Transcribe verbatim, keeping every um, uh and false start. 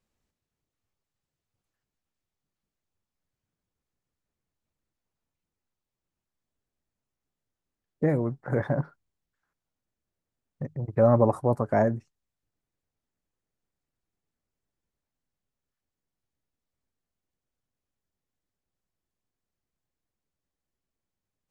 جاوب. كده انا بلخبطك عادي.